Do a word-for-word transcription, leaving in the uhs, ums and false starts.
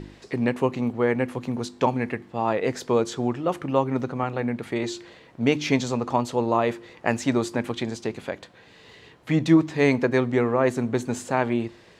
in networking, where networking was dominated by experts who would love to log into the command line interface, make changes on the console live, and see those network changes take effect. We do think that there will be a rise in business savvy.